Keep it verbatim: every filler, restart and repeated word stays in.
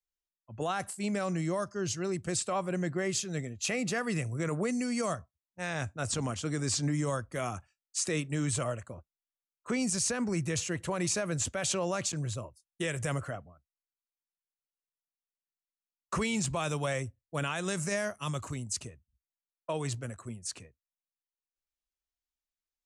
A black female New Yorker is really pissed off at immigration. They're going to change everything. We're going to win New York. Eh, not so much. Look at this New York uh, State News article. Queens Assembly District twenty-seven special election results. Yeah, the Democrat won. Queens, by the way, when I lived there, I'm a Queens kid. Always been a Queens kid.